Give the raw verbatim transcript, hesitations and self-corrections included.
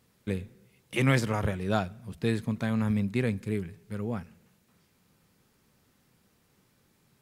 Y no es la realidad. Ustedes contan unas mentiras increíbles, pero bueno.